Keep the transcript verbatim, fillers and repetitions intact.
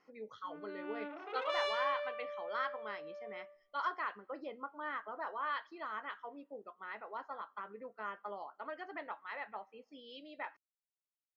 วิวเขาหมดเลยเว้ยแล้วก็แบบว่ามันเป็นเขาลาดลงมาอย่างนี้ใช่ไหมแล้วอากาศมันก็เย็นมากๆแล้วแบบว่าที่ร้านอ่ะเขามีปลูกดอกไม้แบบว่าสลับตามฤดูกาลตลอดแล้วมันก็จะเป็นดอกไม้แบบดอกสีๆมีแบบ